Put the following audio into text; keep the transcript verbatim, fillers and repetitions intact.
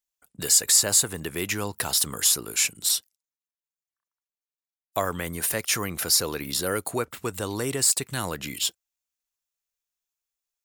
The success of individual customer solutions. Our manufacturing facilities are equipped with the latest technologies.